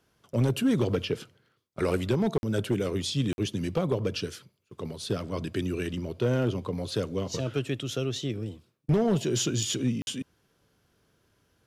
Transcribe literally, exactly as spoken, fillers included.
On a tué Gorbatchev. Alors évidemment, comme on a tué la Russie, les Russes n'aimaient pas Gorbatchev. Ils ont commencé à avoir des pénuries alimentaires, ils ont commencé à avoir... C'est un peu tué tout seul aussi, oui. Non, c'est, c'est, c'est...